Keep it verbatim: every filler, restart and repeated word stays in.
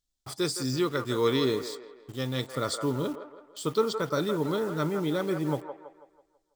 αυτές τις δύο κατηγορίες για να εκφραστούμε, στο τέλος καταλήγουμε να μην μιλάμε δημοκρατία.